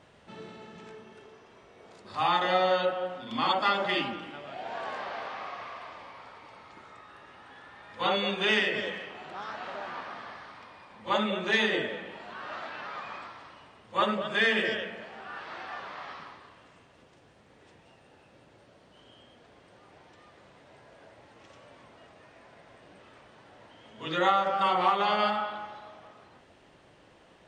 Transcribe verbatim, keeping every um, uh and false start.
भारत माता की वंदे वंदे वंदे। गुजरात ना वाला